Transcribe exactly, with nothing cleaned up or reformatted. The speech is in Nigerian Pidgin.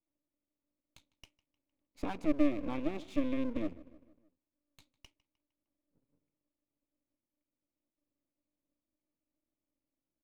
Saturday na just chilling day.